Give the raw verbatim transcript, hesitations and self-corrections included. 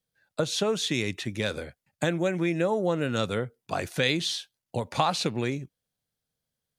associate together, and when we know one another by face or possibly